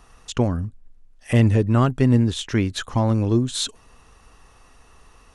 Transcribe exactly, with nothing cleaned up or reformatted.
storm and had not been in the streets crawling loose